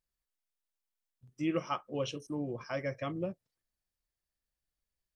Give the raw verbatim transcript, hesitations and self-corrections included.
اديله حقه واشوف له حاجه كامله.